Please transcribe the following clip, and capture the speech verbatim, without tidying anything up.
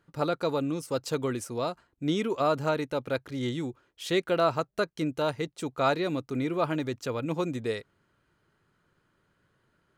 ಫಲಕವನ್ನು ಸ್ವಚ್ಛಗೊಳಿಸುವ, ನೀರು ಆಧಾರಿತ ಪ್ರಕ್ರಿಯೆಯು ಶೇಕಡ ಹತ್ತಕ್ಕಿಂತ ಹೆಚ್ಚು ಕಾರ್ಯ ಮತ್ತು ನಿರ್ವಹಣೆ ವೆಚ್ಚವನ್ನು ಹೊಂದಿದೆ.